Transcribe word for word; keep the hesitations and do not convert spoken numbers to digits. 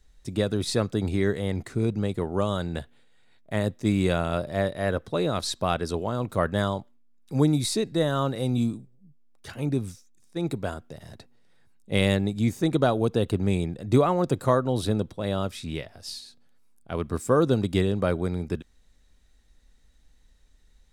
together something here and could make a run at the uh, at, at a playoff spot as a wild card. Now, when you sit down and you kind of think about that, and you think about what that could mean, do I want the Cardinals in the playoffs? Yes. I would prefer them to get in by winning the